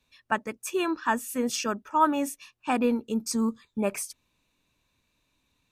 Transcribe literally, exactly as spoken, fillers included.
but the team has since showed promise heading into next